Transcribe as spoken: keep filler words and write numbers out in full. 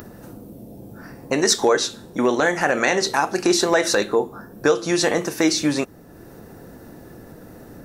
In this course, you will learn how to manage application lifecycle, build user interface using